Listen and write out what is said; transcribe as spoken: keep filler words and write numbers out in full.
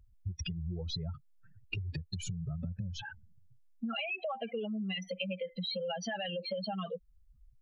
pitkin vuosia kehitetty suuntaan tai toiseen? No ei tuota kyllä mun mielestä kehitetty sillä sävellyksen sanotuksen